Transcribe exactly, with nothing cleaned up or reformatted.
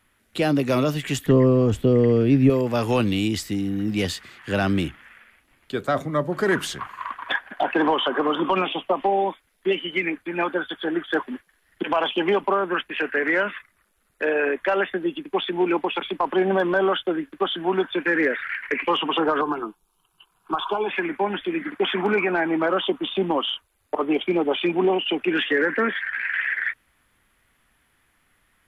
και αν δεν κάνω λάθος και στο, στο ίδιο βαγόνι ή στην ίδια γραμμή. Και τα έχουν αποκρύψει. Ακριβώς, ακριβώς. Λοιπόν, να σας τα πω τι έχει γίνει, τι νεότερες εξελίξεις έχουμε. Την Παρασκευή ο πρόεδρος της εταιρείας ε, κάλεσε διοικητικό συμβούλιο. Όπως σας είπα πριν, είμαι μέλος στο διοικητικό συμβούλιο της εταιρείας, εκπρόσωπος εργαζομένων. Μας κάλεσε λοιπόν στο διοικητικό συμβούλιο για να ενημερώσει επισήμως ο διευθύνοντας σύμβουλος, ο κ. Χερέτας,